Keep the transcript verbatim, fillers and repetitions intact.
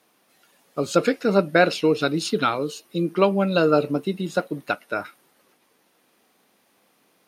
Els efectes adversos addicionals inclouen la dermatitis de contacte.